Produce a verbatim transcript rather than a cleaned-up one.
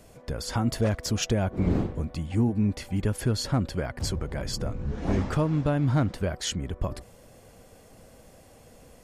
das Handwerk zu stärken und die Jugend wieder fürs Handwerk zu begeistern. Willkommen beim Handwerksschmiede-Podcast.